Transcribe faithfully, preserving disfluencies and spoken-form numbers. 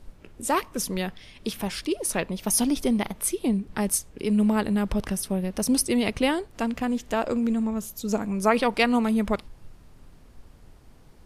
sagt es mir. Ich verstehe es halt nicht. Was soll ich denn da erzählen als in, normal in einer Podcast-Folge? Das müsst ihr mir erklären, dann kann ich da irgendwie nochmal was zu sagen. Sage ich auch gerne nochmal hier im Podcast.